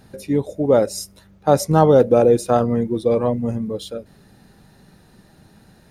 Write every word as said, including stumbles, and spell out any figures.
خوب است، پس نباید برای سرمایه‌گذارها مهم باشد.